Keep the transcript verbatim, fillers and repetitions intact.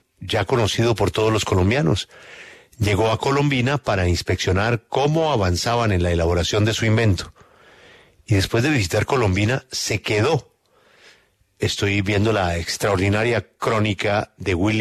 ya conocido por todos los colombianos. Llegó a Colombina para inspeccionar cómo avanzaban en la elaboración de su invento. Y después de visitar Colombina, se quedó. Estoy viendo la extraordinaria crónica de William